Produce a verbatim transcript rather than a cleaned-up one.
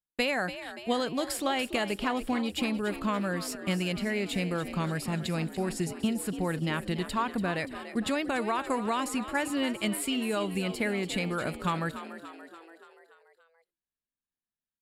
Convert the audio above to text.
Fair. Well, it looks like uh, the California Chamber of Commerce and the Ontario Chamber of Commerce have joined forces in support of NAFTA. To talk about it, we're joined by Rocco Rossi, President and C E O of the Ontario Chamber of Commerce.